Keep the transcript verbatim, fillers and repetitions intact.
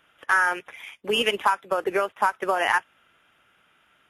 Um, we even talked about, the girls talked about it after